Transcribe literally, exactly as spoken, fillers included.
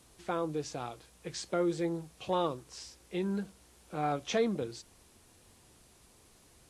found this out, exposing plants in uh, chambers.